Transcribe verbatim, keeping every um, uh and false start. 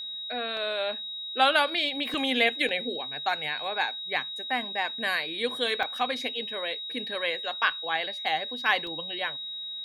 เออแล้วแล้วมีมีคือมีเล็บอยู่ในหัวไหมตอนเนี้ยว่าแบบอยากจะแต่งแบบไหนยูเคยแบบเข้าไปเช็ค Pinterest Pinterest แล้วปักไว้แล้วแชร์ให้ผู้ชายดูบ้างหรือยัง